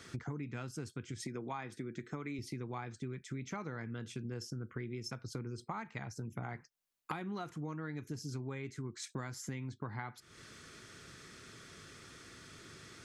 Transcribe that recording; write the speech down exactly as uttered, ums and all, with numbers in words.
Cody does this, but you see the wives do it to Cody. You see the wives do it to each other. I mentioned this in the previous episode of this podcast. In fact, I'm left wondering if this is a way to express things perhaps